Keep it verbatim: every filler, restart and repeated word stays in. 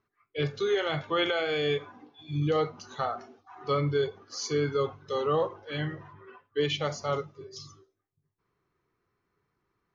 Estudió en la escuela de Llotja, donde se doctoró en Bellas Artes.